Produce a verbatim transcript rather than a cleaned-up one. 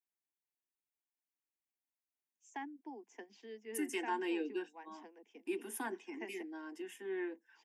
三步成诗，就是最简单的有一个完成的甜点，也不算甜点啊，就是